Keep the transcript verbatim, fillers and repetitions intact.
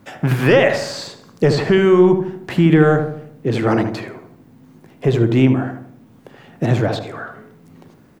This is who Peter is running to, his Redeemer and his rescuer.